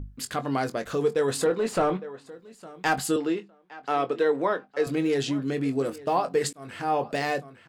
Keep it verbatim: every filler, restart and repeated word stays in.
compromised by COVID. There were certainly some, there were certainly some, absolutely, uh, but there weren't as many as you maybe would have thought based on how bad